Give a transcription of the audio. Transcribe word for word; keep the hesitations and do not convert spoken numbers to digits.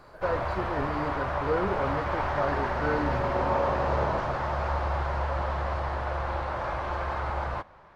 Sydney is a blue or nickel plated version.